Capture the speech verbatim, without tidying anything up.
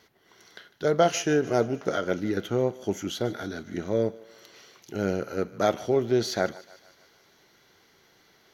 در بخش مربوط به اقلیت‌ها خصوصاً علوی‌ها برخورد سر